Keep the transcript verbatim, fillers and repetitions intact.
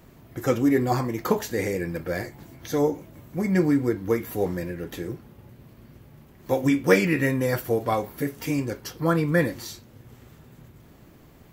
because we didn't know how many cooks they had in the back. So we knew we would wait for a minute or two. But we waited in there for about fifteen to twenty minutes